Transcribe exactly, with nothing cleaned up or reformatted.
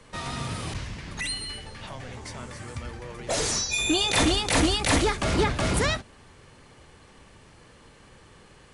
How many times will my warriors? Me, me, me, yeah, yeah.